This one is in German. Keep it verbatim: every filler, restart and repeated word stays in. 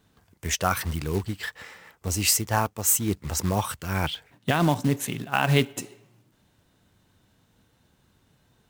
Bestechende Logik. Was ist seither passiert? Was macht er? Ja, er macht nicht viel. Er hat